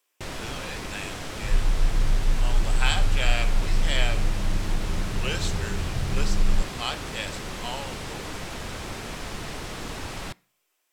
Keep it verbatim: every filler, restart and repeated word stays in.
do anything. And on the high drive, we have listeners who listen to the podcast all over